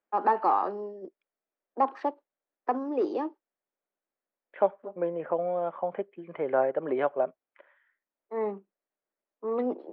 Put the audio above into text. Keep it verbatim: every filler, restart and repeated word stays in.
Ờ, bạn có đọc sách tâm lý không? Không, mình thì không, không thích thể loại tâm lý học lắm. Ừm. Mình